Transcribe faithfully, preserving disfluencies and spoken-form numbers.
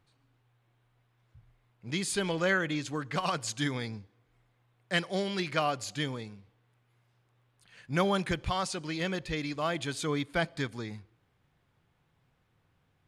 These similarities were God's doing, and only God's doing. No one could possibly imitate Elijah so effectively.